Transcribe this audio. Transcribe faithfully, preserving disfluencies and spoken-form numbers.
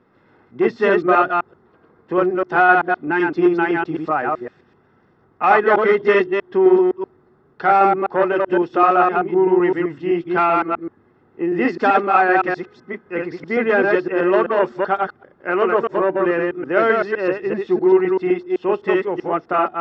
December twenty-third, nineteen ninety-five. I located to camp called to Salah Guru refugee camp. In this camp, I experienced a lot of a lot of problems. There is insecurity, shortage of water.